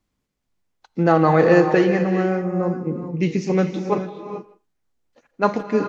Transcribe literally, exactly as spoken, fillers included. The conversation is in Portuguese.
Não, não, a tainha não é. Não- dificilmente tu. Não, porque